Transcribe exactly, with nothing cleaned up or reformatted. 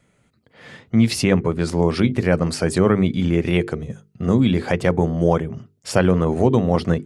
Не всем повезло жить рядом с озерами или реками, ну или хотя бы морем. Соленую воду можно